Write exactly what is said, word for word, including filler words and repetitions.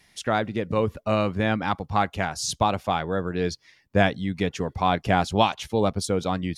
Subscribe to get both of them, Apple Podcasts, Spotify, wherever it is that you get your podcasts. Watch full episodes on YouTube.